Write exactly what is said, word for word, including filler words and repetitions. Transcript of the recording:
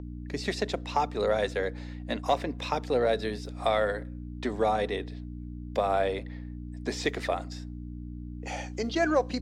Because you're such a popularizer, and often popularizers are derided by the sycophants. In general, people